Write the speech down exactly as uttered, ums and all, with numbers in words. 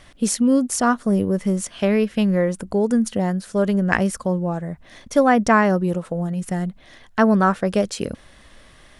He smoothed softly with his hairy fingers the golden strands floating in the ice-cold water. "Till I die, O beautiful one," he said, "I will not forget you."